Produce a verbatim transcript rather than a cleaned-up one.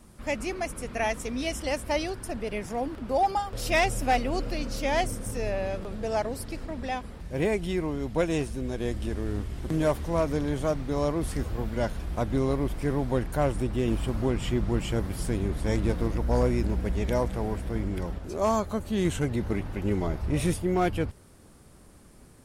Необходимости тратим. Если остаются, бережем. Дома часть валюты, часть в белорусских рублях. Реагирую, болезненно реагирую. У меня вклады лежат в белорусских рублях, а белорусский рубль каждый день все больше и больше обесценивается. Я где-то уже половину потерял того, что имел. А какие шаги предпринимать? Если снимать это...